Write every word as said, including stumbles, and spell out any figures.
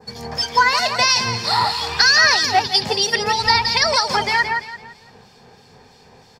Why, I bet... I bet you can even roll that hill over there!